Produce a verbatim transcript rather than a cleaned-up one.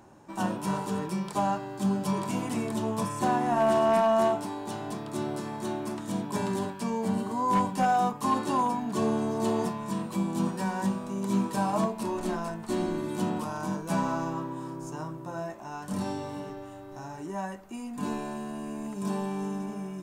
Akan lupa untuk dirimu sayang. Ku tunggu kau, ku tunggu, ku nanti kau, ku nanti, walau sampai akhir hayat ini.